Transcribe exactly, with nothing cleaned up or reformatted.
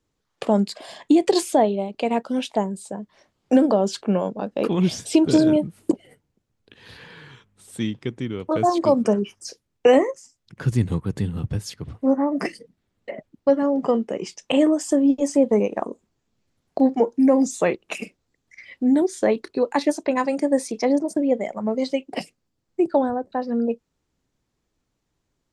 Pronto. E a terceira, que era a Constança. Não gosto que nome, ok? Constança. Simplesmente... Sim, continua. Vou dar um contexto. Hã? Continua, continua, peço desculpa. Vou dar um, Vou dar um contexto. Ela sabia sair da gaiola. Como? Não sei. Não sei, porque eu às vezes apanhava em cada sítio, às vezes não sabia dela. Uma vez dei, dei com ela atrás da minha...